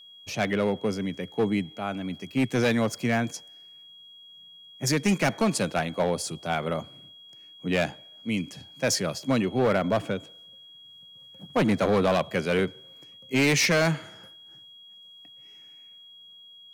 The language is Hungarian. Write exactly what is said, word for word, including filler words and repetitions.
gazdaságilag okozza, mint egy Covid, pláne mint egy kétezer-nyolc kilenc. Ezért inkább koncentráljunk a hosszú távra, ugye, mint teszi azt mondjuk Warren Buffett, vagy mint a Hold alapkezelő. És